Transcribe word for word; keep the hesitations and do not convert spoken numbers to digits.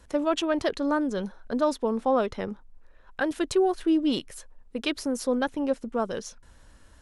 Then Roger went up to London, and Osborne followed him, and for two or three weeks the Gibsons saw nothing of the brothers.